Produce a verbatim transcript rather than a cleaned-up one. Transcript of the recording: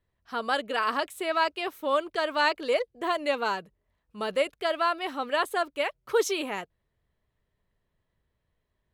हमर ग्राहक सेवाकेँ फोन करबाक लेल धन्यवाद। मदति करबामे हमरा सभकेँ खुशी होयत।